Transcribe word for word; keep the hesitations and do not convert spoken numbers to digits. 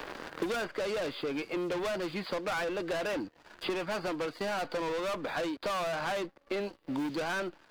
ugaaska ayaa sheegay in dhawaan heshiis soo dhacay la gaareen Shariif Xasan balse haatan uga baxay taa ahayd in guud ahaan